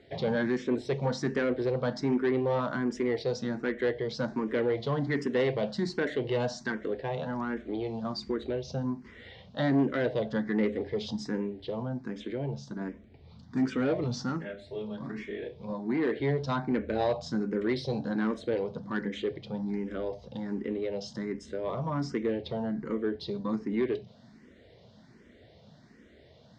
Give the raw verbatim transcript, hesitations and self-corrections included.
To introduce from the Sycamore Sit Down, presented by Team Greenlaw. I'm Senior Associate Athletic Director Seth Montgomery, joined here today by two special guests, Doctor Lakai Enterline from Union Health Sports Medicine, and our Athletic Director Nathan Christensen. Gentlemen, thanks for joining us today. Thanks for having us, huh? Absolutely, appreciate it. Well, we are here talking about uh, the recent announcement with the partnership between Union Health and Indiana State. So I'm honestly going to turn it over to both of you to